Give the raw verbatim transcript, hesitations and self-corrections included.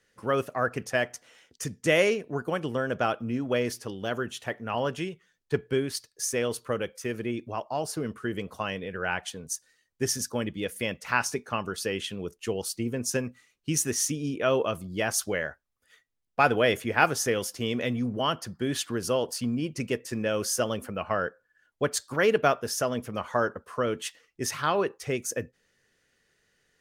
growth architect. Today, we're going to learn about new ways to leverage technology to boost sales productivity while also improving client interactions. This is going to be a fantastic conversation with Joel Stevenson. He's the C E O of Yesware. By the way, if you have a sales team and you want to boost results, you need to get to know selling from the heart. What's great about the selling from the heart approach is how it takes a